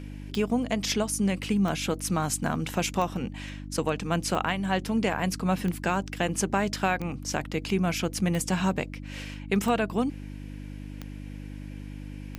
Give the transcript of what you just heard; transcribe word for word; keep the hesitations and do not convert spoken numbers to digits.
Die Regierung entschlossene Klimaschutzmaßnahmen versprochen. So wollte man zur Einhaltung der eins Komma fünf Grad Grenze beitragen, sagte Klimaschutzminister Habeck. Im Vordergrund